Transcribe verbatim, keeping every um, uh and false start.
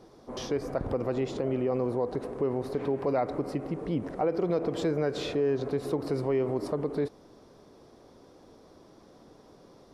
trzysta dwadzieścia milionów złotych wpływów z tytułu podatku C I T I P I T. Ale trudno to przyznać, że to jest sukces województwa, bo to jest